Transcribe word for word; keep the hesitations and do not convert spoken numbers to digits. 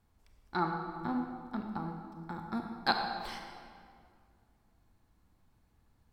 Um, um, um, um, uh, uh, uh.